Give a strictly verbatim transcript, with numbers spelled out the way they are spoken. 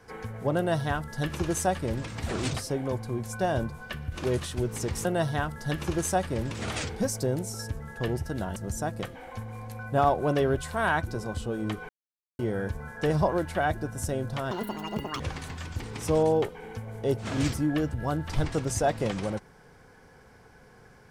one and a half tenths of a second for each signal to extend, which with six and a half tenths of a second pistons totals to nine of a second. Now, when they retract, as I'll show you here, they all retract at the same time. So it leaves you with one tenth of a second when a